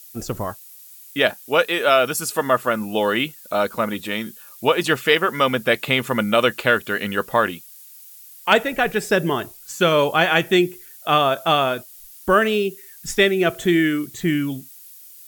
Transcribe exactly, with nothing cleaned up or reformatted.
so far. Yeah. What? Uh, this is from our friend Lori, uh, Calamity Jane. What is your favorite moment that came from another character in your party? I think I just said mine. So I, I think uh, uh, Bernie standing up to to